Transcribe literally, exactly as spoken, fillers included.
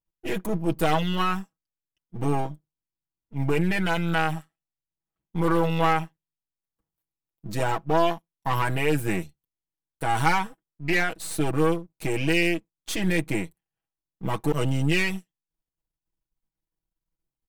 Ịkụpụta nwa bụ mgbe nne na nna mụrụ nwa ji akpọ ọhaneze ka ha bịa soro kelee Chineke maka onyinye